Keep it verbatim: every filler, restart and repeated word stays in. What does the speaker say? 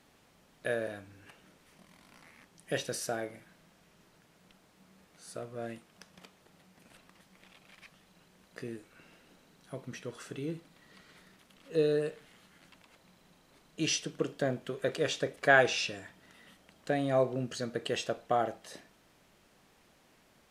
uh, esta saga. Sabem que, ao que me estou a referir, uh, isto, portanto, esta caixa tem algum, por exemplo, aqui esta parte